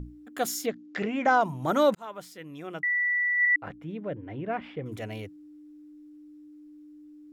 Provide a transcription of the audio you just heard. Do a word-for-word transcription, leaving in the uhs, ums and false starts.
कस्य क्रीडामनोभावस्य न्यूनता अतीव नैराश्यं जनयति।